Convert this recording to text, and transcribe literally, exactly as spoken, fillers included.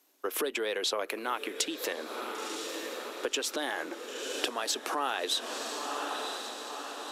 refrigerator so I can knock your teeth in. But just then, to my surprise,